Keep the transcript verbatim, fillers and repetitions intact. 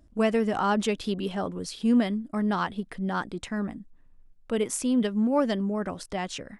Whether the object he beheld was human or not he could not determine, but it seemed of more than mortal stature.